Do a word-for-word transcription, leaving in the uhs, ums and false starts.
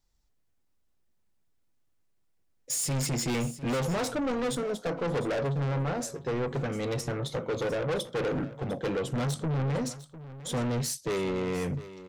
Sí, sí, sí. Los más comunes son los tacos doblados nada más. Te digo que también están los tacos dorados, pero como que los más comunes son este.